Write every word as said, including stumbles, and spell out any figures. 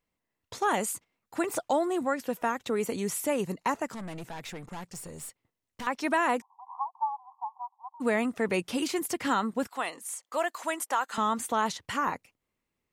Plus, Quince only works with factories that use safe and ethical manufacturing practices. Pack your bags wearing for vacations to come with Quince. Go to quince.com slash pack